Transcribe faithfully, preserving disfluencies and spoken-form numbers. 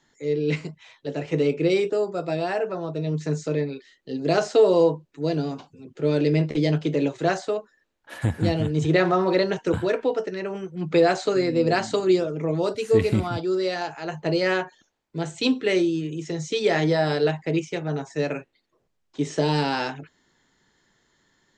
el- la tarjeta de crédito para pagar, vamos a tener un sensor en el, el brazo, o bueno, probablemente ya nos quiten los brazos, ya no, ni siquiera vamos a querer nuestro cuerpo para tener un, un pedazo de, de brazo bio- robótico que nos Sí. ayude a, a las tareas más simples y, y sencillas. Ya las caricias van a ser quizá